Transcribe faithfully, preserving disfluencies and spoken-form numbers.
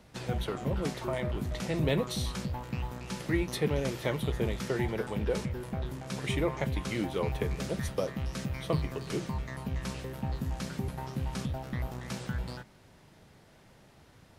Attempts are normally timed with ten minutes. Three ten minute attempts within a thirty minute window. Of course, you don't have to use all ten minutes, but some people do.